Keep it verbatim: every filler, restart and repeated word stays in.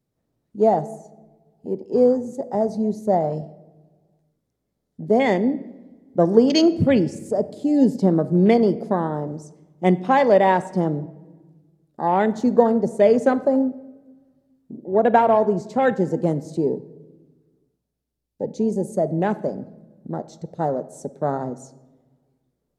Yes, it is as you say. Then the leading priests accused him of many crimes, and Pilate asked him, "Aren't you going to say something? What about all these charges against you?" But Jesus said nothing, much to Pilate's surprise.